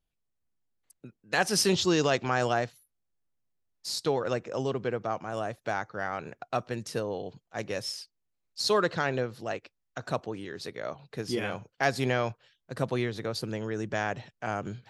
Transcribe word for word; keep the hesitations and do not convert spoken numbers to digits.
that's essentially like my life story, like a little bit about my life background up until, I guess, sort of kind of like a couple years ago. Because, yeah. you know, as you know, a couple years ago, something really bad um,